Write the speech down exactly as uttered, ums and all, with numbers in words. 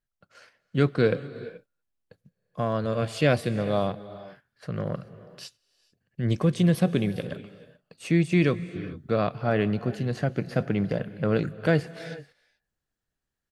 よく、あの、シェアするのが、その、ちニコチンのサプリみたいな。集中力が入るニコチンのサプリ、サプリみたいな。で俺一回、